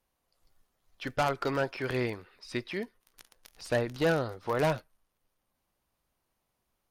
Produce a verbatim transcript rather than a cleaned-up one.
Tu parles comme un curé, sais-tu ? Ça est bien, voilà !